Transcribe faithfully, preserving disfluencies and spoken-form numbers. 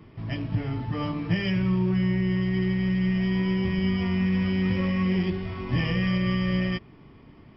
Enter from Hillary.